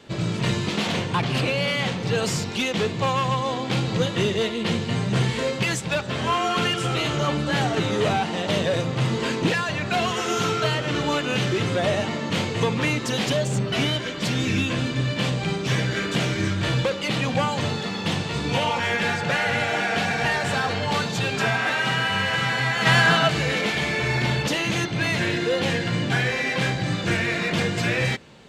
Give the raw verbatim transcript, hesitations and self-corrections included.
I can't just give it all away. It's the only thing of value I have. Now you know that it wouldn't be fair for me to just give it to you. But if you want, want it as bad as I want you to have it, take it, baby.